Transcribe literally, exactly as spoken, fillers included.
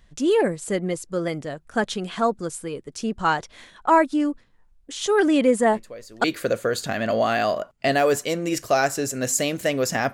"Dear," said Miss Belinda, clutching helplessly at the teapot, "are you... surely it is a..." Twice a week for the first time in a while. And I was in these classes and the same thing was happening.